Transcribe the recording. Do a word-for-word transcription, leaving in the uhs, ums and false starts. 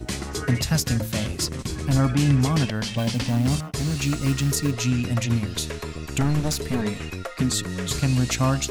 in testing phase and are being monitored by the Guyana Energy Agency G engineers. During this period, consumers can recharge